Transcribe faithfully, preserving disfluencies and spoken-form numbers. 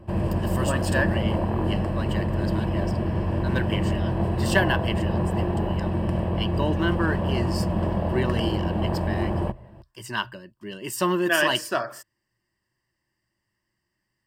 The first one's still great. Yeah, Blackjack, the best podcast. Another Patreon. Just shout out Patreons. They were doing it. A gold member is really a mixed bag. It's not good, really. It's some of it's no, like it sucks.